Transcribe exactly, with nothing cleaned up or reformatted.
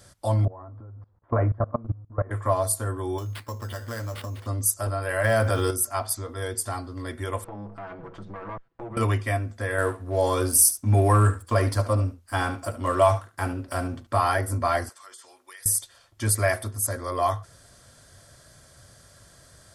unwarranted fly tipping right across their road, but particularly in this instance in an area that is absolutely outstandingly beautiful, um, which is Murlough. Over the weekend there was more fly tipping um, at Murlough, and, and bags and bags of household waste just left at the side of the loch.